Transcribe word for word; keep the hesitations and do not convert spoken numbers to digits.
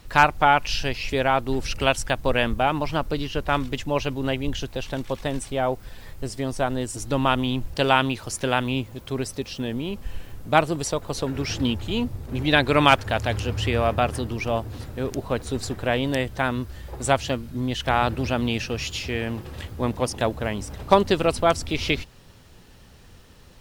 Karpacz, Świeradów, Szklarska Poręba. Można powiedzieć, że tam być może był największy też ten potencjał związany z domami, hotelami, hostelami turystycznymi. Bardzo wysoko są duszniki. Gmina Gromadka także przyjęła bardzo dużo uchodźców z Ukrainy. Tam zawsze mieszkała duża mniejszość łemkowska, ukraińska. Kąty wrocławskie się